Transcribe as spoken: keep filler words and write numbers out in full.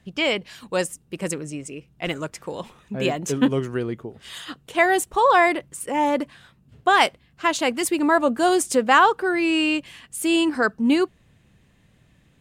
he did was because it was easy and it looked cool. The I, end. It looks really cool. Karis Pollard said, but hashtag This Week in Marvel goes to Valkyrie, seeing her new